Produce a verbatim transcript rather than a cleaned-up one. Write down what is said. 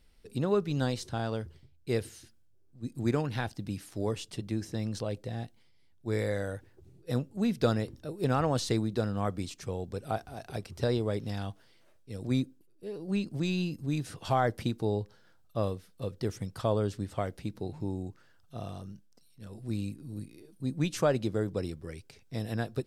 You know what would be nice, Tyler, if we, we don't have to be forced to do things like that, where, and we've done it, you know, I don't want to say we've done an our beach troll, but I, I, I can tell you right now, you know, we, we, we, we've hired people of, of different colors. We've hired people who, um, you know, we, we, we, we try to give everybody a break. And, and I, but